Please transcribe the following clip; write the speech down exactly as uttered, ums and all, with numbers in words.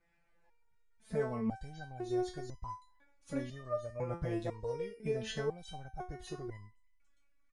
Feu el mateix amb les llesques de pa. Fregiu-les en una paella amb oli i deixeu-les sobre paper absorbent.